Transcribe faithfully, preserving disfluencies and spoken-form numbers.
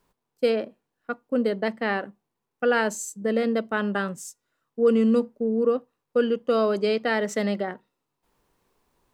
te hakkunde Dakar place de l'indépendance woni nokku wuro hollitowo jeytare Sénégal.